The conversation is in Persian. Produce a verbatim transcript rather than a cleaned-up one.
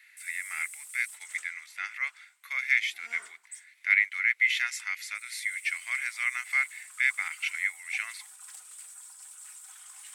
مربوط به کووید نوزده را کاهش داده بود. در این دوره بیش از هفتصد و سی و چهار هزار نفر به بخش‌های اورژانس